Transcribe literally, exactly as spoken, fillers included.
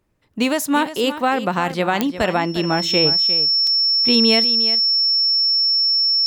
દિવસમાં એકવાર બહાર જવાની પરવાનગી મળશે. પ્રીમિયર